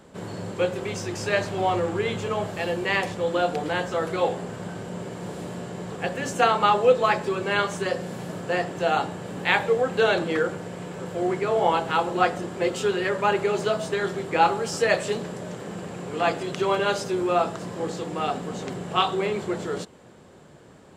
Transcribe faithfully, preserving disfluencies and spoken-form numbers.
but to be successful on a regional and a national level, and that's our goal. At this time, I would like to announce that, that uh, after we're done here, before we go on, I would like to make sure that everybody goes upstairs. We've got a reception. We'd like to join us to uh, for some uh, for some hot wings, which are